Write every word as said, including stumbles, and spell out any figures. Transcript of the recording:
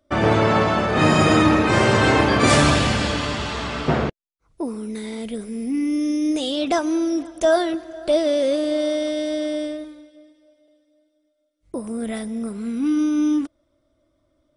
ഉണരുന്നിടം തൊട്ട് ഉറങ്ങും